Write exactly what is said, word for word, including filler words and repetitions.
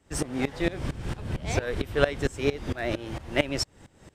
It's on YouTube. Okay. So if you like to see it, my name is